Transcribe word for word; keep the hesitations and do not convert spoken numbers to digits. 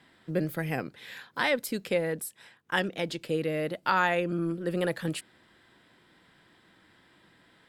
been for him. I have two kids. I'm educated. I'm living in a country